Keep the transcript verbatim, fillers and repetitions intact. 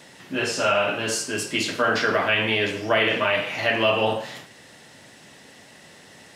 This, uh, this, this piece of furniture behind me is right at my head level.